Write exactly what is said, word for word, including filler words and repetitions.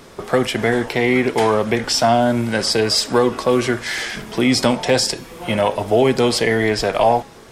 Approach a barricade or a big sign that says road closure, please don't test it. You know, avoid those areas at all.